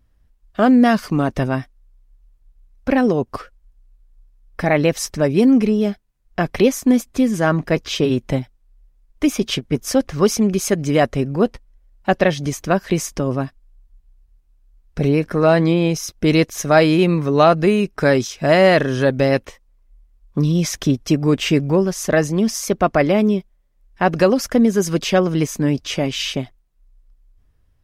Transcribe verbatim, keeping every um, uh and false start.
Анна Ахматова. Пролог. Королевство Венгрия. Окрестности замка Чейте. тысяча пятьсот восемьдесят девятый год от Рождества Христова. «Преклонись перед своим владыкой, Эржебет!» Низкий тягучий голос разнесся по поляне, отголосками зазвучал в лесной чаще.